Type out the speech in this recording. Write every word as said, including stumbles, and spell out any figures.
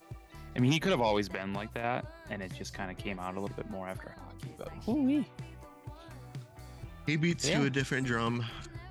I mean, he could have always been like that, and it just kind of came out a little bit more after hockey. But ooh-wee. He beats yeah. to a different drum.